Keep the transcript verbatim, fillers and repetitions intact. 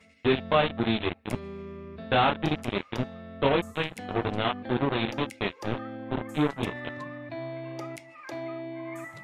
ജൽപായ്ഗുരിയിലേക്കും ഡാർജിലിംഗിലേക്കും toy train ഓടുന്ന ഒരു railway station തുർക്കിയോയിലുണ്ട്.